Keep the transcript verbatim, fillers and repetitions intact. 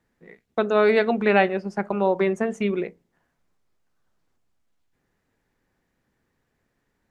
cuando iba a cumplir años, o sea, como bien sensible.